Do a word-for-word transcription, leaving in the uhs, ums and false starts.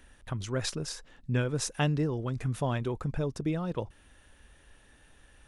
becomes restless, nervous and ill when confined or compelled to be idle.